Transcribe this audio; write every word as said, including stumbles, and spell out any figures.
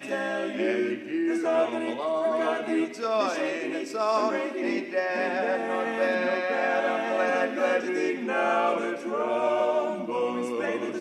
There's harmony, harmony, joy in its song, ain't that not bad? I'm glad, glad to think now the trombone is playing.